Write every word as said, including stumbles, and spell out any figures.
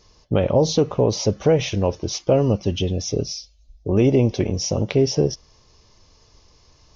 may also cause suppression of the spermatogenesis, leading to, in some cases,